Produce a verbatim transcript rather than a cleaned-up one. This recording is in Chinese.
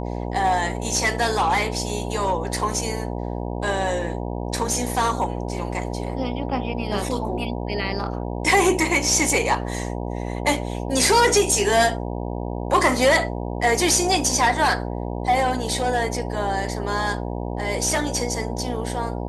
呃，以前的老 I P 又重新呃重新翻红这种感觉。对，就感觉你的童年回来了。对对，是这样。哎，你说的这几个，我感觉呃，就是《仙剑奇侠传》，还有你说的这个什么呃，香雨沉沉烬如霜。